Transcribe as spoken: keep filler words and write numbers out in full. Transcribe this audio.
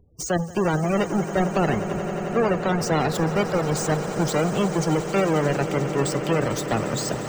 Tilanne ei ole yhtään parempi. Puoli kansaa asuu betonissa, usein entisille pellolle rakennetuissa kerrostaloissa.